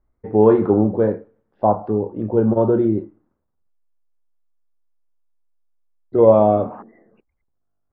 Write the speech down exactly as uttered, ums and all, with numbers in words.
poi comunque fatto in quel modo lì a